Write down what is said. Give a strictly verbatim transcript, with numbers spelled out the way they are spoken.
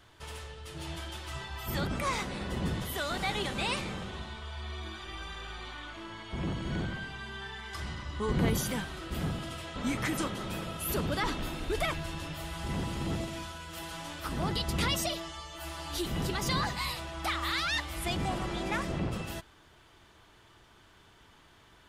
そっか、そうなるよね。お返しだ。行くぞ。そこだ、撃て。攻撃開始。行きましょう。たー水星のみんな、